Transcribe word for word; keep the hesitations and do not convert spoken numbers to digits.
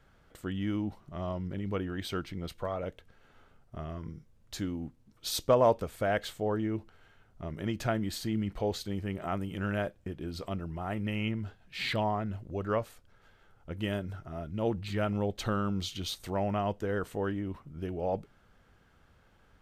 for you, um, anybody researching this product, um, to spell out the facts for you. Um, anytime you see me post anything on the internet, it is under my name, Sean Woodruff. Again, uh, no general terms just thrown out there for you. They will all be